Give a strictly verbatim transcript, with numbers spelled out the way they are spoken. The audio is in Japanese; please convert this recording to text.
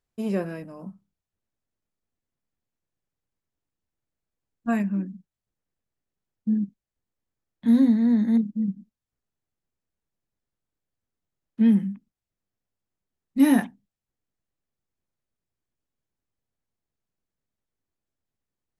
いいじゃないの。はいはい。うん。うんうんうんうん。うん。ねえ。